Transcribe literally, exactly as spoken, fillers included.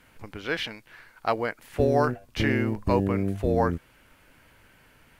position, I went four, two, open, four,